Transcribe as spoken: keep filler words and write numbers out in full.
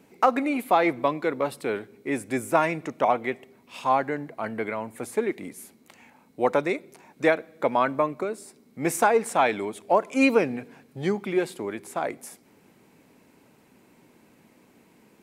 Agni five Bunker Buster is designed to target hardened underground facilities. What are they? They are command bunkers, missile silos, or even nuclear storage sites.